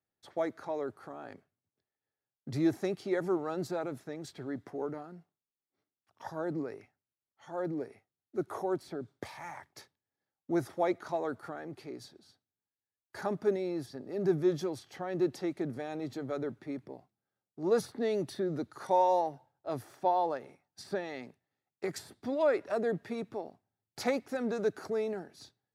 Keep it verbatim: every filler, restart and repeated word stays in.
It's white-collar crime. Do you think he ever runs out of things to report on? Hardly, hardly. The courts are packed with white-collar crime cases. Companies and individuals trying to take advantage of other people, listening to the call of folly, saying, exploit other people, take them to the cleaners,